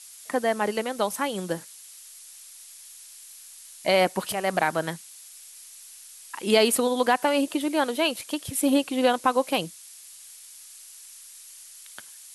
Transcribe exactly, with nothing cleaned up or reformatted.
Cadê a Marília Mendonça ainda? É, porque ela é braba, né? E aí, em segundo lugar, tá o Henrique e Juliano. Gente, o que que esse Henrique e Juliano pagou quem?